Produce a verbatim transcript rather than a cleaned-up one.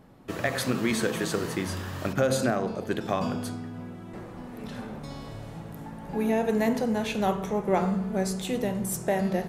Excellent research facilities and personnel of the department. We have an international program where students spend